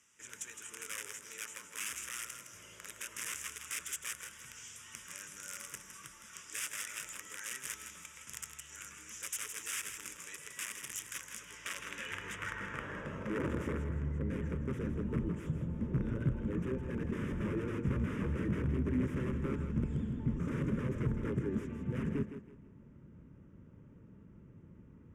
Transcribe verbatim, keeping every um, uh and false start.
zevenentwintig euro of meer van paard varen. Ik kwam net van de, van de stakken. En uh, ja, daar ga ik van doorheen. En ja, die, dat is ook wel jammer toen ik weet bepaalde muzikanten, bepaalde labels. Van negentig procent op de hoes. Weet je, en het is het mooie van negentien drieënzeventig. Grote kans dat het over is.